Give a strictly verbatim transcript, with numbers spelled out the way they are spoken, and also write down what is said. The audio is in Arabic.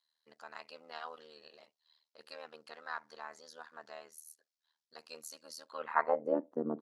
إن كان عاجبني أوي ال- الكيميا بين كريم عبد العزيز وأحمد عز. لكن سيكو سيكو والحاجات ديت ما